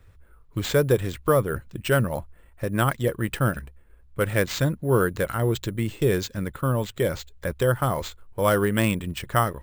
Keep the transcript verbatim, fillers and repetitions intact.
who said that his brother, the general, had not yet returned, but had sent word that I was to be his and the colonel's guest at their house while I remained in Chicago.